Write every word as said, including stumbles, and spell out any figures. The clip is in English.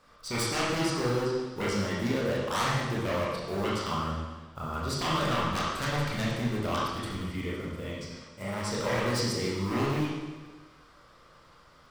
So Step-Based Goals was an idea that I had developed over time, uh, just on my own, kind of connecting the dots between a few different things. And I said, oh, this is a really